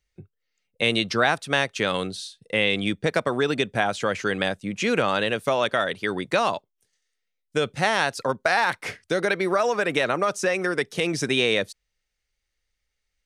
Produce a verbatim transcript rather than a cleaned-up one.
and you draft Mac Jones, and you pick up a really good pass rusher in Matthew Judon, and it felt like, all right, here we go. The Pats are back. They're going to be relevant again. I'm not saying they're the kings of the A F C.